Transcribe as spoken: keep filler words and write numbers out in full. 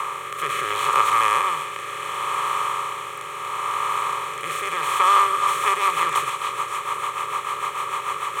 fishers of men. You see, there's some sitting here